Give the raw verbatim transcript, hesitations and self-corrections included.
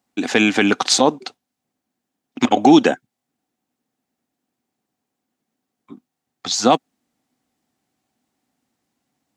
في في الاقتصاد موجوده بالظبط.